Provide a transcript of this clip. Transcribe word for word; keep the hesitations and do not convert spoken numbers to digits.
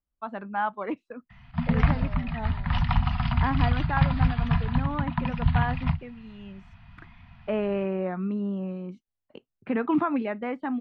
pasar nada por eso. Ajá, él me estaba contando como que no, es que lo que pasa es que mis, eh, mis, creo que un familiar de él se